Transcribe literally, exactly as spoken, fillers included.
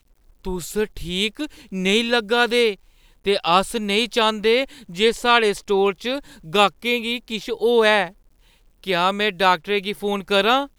तुस ठीक नेईं लग्गा दे ते अस नेईं चांह्‌दे जे साढ़े स्टोर च गाह्कें गी किश होऐ। क्या में डाक्टरै गी फोन करां?